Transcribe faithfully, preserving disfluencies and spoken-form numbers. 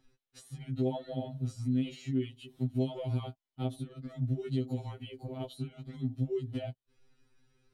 свідомо знищують ворога абсолютно будь-якого віку, абсолютно будь-де.